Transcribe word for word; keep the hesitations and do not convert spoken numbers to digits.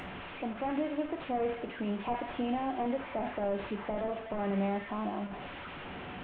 Confronted with the choice between cappuccino and espresso, he settled for an Americano.